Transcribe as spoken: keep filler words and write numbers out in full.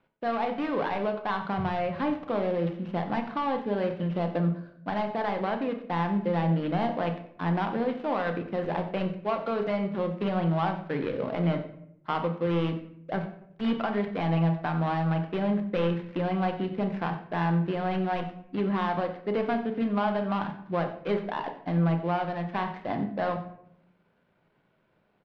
So I do. I look back on my high school relationship, my college relationship, and when I said I love you to them, did I mean it? Like, I'm not really sure, because I think what goes into feeling love for you, and it's probably a deep understanding of someone, like feeling safe, feeling like you can trust them, feeling like you have, like, the difference between love and lust. What is that? And, like, love and attraction. So